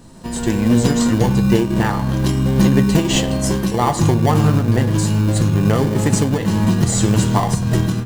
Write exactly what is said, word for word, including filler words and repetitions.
To users you want to date now. Invitations last for one hundred minutes, so you know if it's a win as soon as possible.